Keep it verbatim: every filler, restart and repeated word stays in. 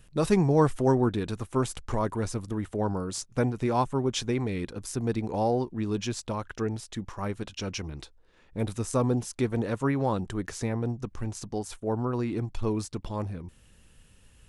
Nothing more forwarded the first progress of the Reformers than the offer which they made of submitting all religious doctrines to private judgment, and the summons given every one to examine the principles formerly imposed upon him.